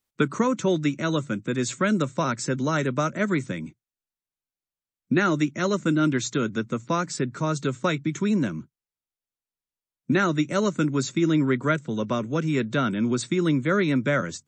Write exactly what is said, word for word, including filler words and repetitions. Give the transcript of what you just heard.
The crow told the elephant that his friend the fox had lied about everything. Now the elephant understood that the fox had caused a fight between them. Now the elephant was feeling regretful about what he had done and was feeling very embarrassed,